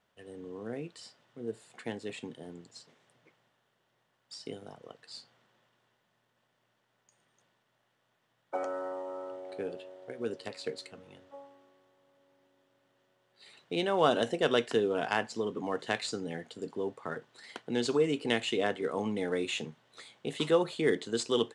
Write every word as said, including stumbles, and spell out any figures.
and then right where the transition ends. See how that looks. Good. Right where the text starts coming in. You know what? I think I'd like to uh, add a little bit more text in there to the globe part. And there's a way that you can actually add your own narration. If you go here to this little